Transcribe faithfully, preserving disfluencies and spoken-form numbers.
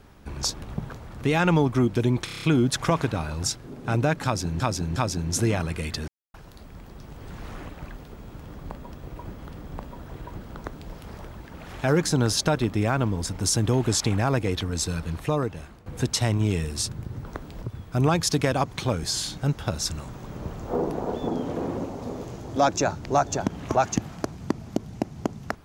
the animal group that includes crocodiles and their cousin, cousin, cousins, the alligators. Erickson has studied the animals at the Saint Augustine Alligator Reserve in Florida for ten years and likes to get up close and personal. Lockjaw, lockjaw, lockjaw.